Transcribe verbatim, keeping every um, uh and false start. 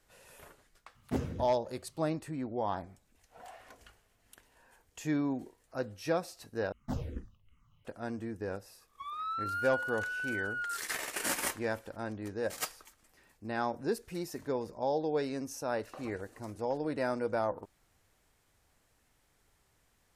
I'll explain to you why. To adjust this, to undo this, there's Velcro here. You have to undo this. Now this piece, it goes all the way inside here. It comes all the way down to about